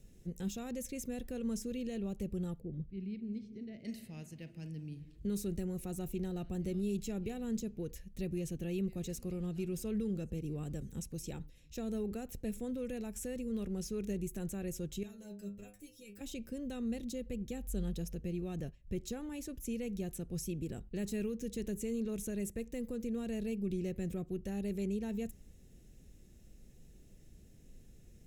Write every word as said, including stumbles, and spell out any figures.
Așa a descris Merkel măsurile luate până acum. Nu suntem în faza finală a pandemiei, ci abia la început. Trebuie să trăim cu acest coronavirus o lungă perioadă, a spus ea. Și a adăugat pe fondul relaxării unor măsuri de distanțare socială că practic e ca și când am merge pe gheață în această perioadă, pe cea mai subțire gheață posibilă. Le-a cerut cetățenilor să respecte în continuare regulile pentru a putea reveni la viața